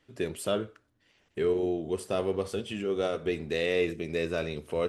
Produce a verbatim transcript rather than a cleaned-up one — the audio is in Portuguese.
tempo, sabe? Eu gostava bastante de jogar Ben dez, Ben dez Alien Force.